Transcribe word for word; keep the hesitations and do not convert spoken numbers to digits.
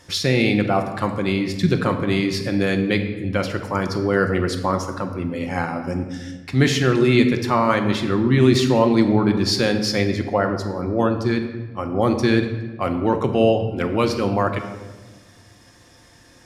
saying about the companies to the companies, and then make investor clients aware of any response the company may have. And Commissioner Lee at the time issued a really strongly worded dissent saying these requirements were unwarranted, unwanted, unworkable, and there was no market